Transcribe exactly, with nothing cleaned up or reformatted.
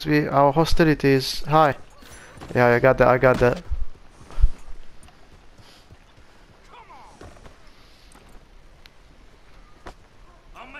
We, our hostility is high. Yeah, I got that, I got that.